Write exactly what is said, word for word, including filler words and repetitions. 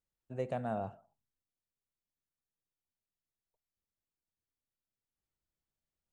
de Canadá.